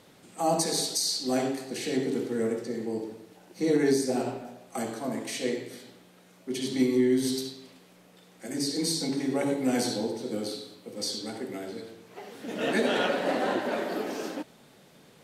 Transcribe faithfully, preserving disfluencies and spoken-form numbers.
Artists like the shape of the periodic table. Here is that iconic shape, which is being used, and it's instantly recognizable to those of us who recognize it.